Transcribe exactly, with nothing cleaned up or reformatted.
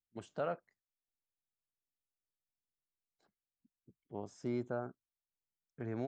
مشترك. بسيطة. ريموت.